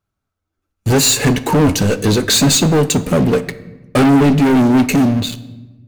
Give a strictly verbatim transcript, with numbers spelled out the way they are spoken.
This headquarter is accessible to public only during weekends.